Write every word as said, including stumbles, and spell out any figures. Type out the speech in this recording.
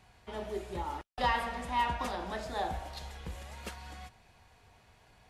Up with y'all. You guys just have fun. Much love.